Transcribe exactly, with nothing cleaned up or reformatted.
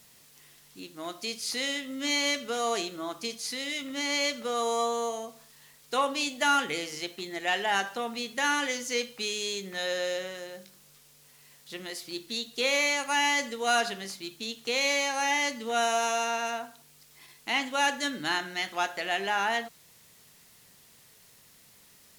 妹詰ぼ妹詰ぼtombé dans les épines, là là, tombé dans les épines. Je me suis piqué un doigt, je me suis piqué un doigt. Un doigt de ma main droite, là là.